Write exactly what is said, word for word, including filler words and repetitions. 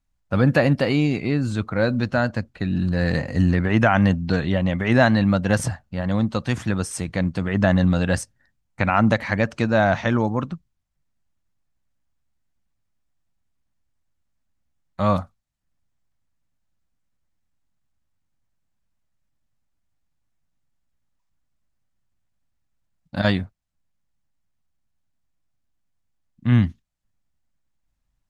طب انت انت ايه ايه الذكريات بتاعتك ال- اللي بعيدة عن الد... يعني بعيدة عن المدرسة، يعني وانت طفل بس كانت بعيدة عن المدرسة، كان عندك حاجات كده حلوة برضو؟ اه. ايوه. امم.